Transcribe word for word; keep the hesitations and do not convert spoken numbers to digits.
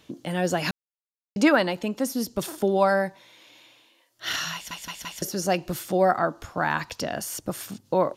And I was like, how are you doing? I think this was before, this was like before our practice, before,